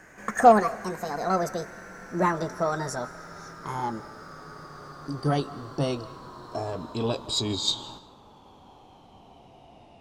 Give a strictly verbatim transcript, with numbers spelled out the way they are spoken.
a corner in the field. It'll always be rounded corners or um, great big um, ellipses